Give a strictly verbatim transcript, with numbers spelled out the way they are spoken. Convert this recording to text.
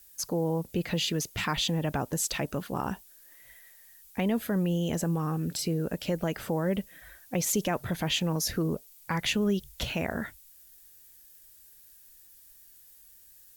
school because she was passionate about this type of law. I know for me as a mom to a kid like Ford, I seek out professionals who actually care.